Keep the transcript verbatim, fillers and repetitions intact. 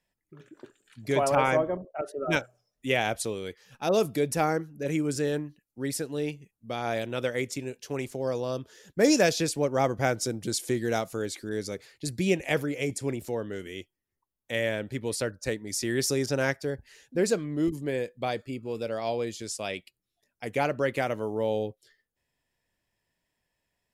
Good Twilight Time. Saga? No, yeah, absolutely. I love Good Time that he was in recently by another eighteen twenty-four alum. Maybe that's just what Robert Pattinson just figured out for his career, is like just be in every A twenty-four movie and people start to take me seriously as an actor. There's a movement by people that are always just like, I got to break out of a role.